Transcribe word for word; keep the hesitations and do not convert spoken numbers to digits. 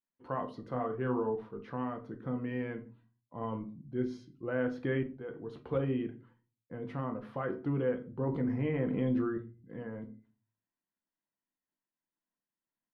props to Tyler Herro for trying to come in um, this last game that was played and trying to fight through that broken hand injury. And